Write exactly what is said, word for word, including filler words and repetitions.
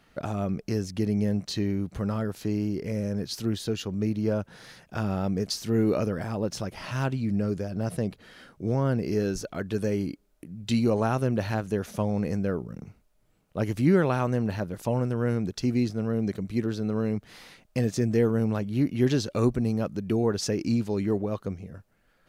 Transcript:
Um, is getting into pornography, and it's through social media, um, it's through other outlets. Like, how do you know that? And I think one is, uh, do they, do you allow them to have their phone in their room? Like, if you're allowing them to have their phone in the room, the T V's in the room, the computer's in the room, and it's in their room, like you, you're just opening up the door to say, evil, you're welcome here.